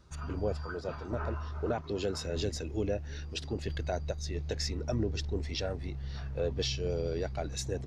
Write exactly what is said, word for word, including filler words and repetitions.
بالموافقه من وزاره النقل، ونعقدوا جلسه جلسه الاولى باش تكون في قطاع التاكسي التاكسي ناملوا باش تكون في جانفي باش يقع الاسناد